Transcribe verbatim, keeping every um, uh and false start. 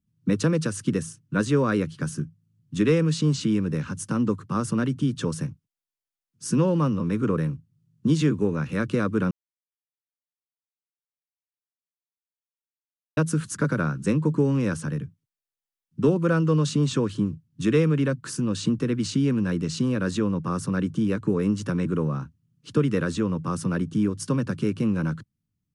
めちゃめちゃ好きです。ラジオアイアキカス。ジュレーム新 シーエム で初単独パーソナリティ挑戦。スノーマンの目黒蓮。にじゅうごがヘアケアブランド。しがつふつかから全国オンエアされる。同ブランドの新商品、ジュレームリラックスの新テレビ シーエム 内で深夜ラジオのパーソナリティ役を演じた目黒は、一人でラジオのパーソナリティを務めた経験がなく、